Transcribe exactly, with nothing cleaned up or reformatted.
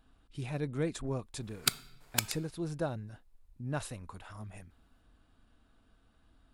He had a great work to do. Until it was done, nothing could harm him.